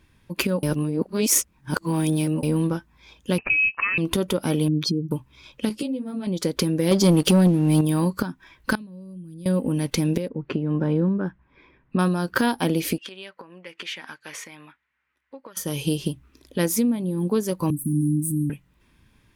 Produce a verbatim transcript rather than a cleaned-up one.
ukiwa mweusi kwenye nyumba. Lakini mtoto alimjibu, lakini mama, nitatembeaje nikiwa nimenyooka kama wewe mwenyewe unatembea ukiyumba yumba? Mama Kaa alifikiria kwa muda kisha akasema, uko sahihi, lazima niongoze kwa mfano mzuri.